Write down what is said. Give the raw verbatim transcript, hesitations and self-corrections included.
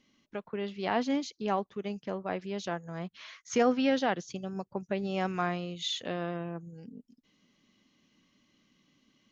procura as viagens e a altura em que ele vai viajar, não é? Se ele viajar assim numa companhia mais... Uh,